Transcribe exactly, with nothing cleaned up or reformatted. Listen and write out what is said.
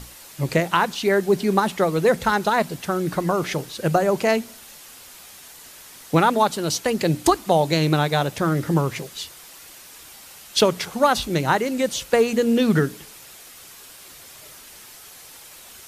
Okay, I've shared with you my struggle. There are times I have to turn commercials. Everybody okay? When I'm watching a stinking football game and I got to turn commercials. So trust me, I didn't get spayed and neutered.